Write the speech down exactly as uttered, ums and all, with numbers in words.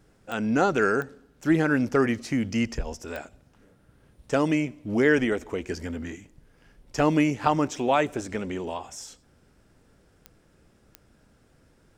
another three hundred thirty-two details to that. Tell me where the earthquake is going to be. Tell me how much life is going to be lost.